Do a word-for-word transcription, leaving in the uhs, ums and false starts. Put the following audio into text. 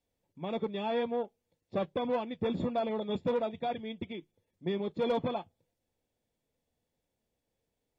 మనకు న్యాయము చట్టము అన్ని తెలిసి ఉండాలి. ఎవడన్నా వస్తే కూడా అధికారి మీ ఇంటికి మేము వచ్చే లోపల